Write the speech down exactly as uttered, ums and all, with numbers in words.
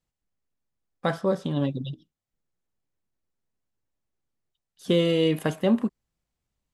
Passou assim na minha cabeça. Porque faz tempo.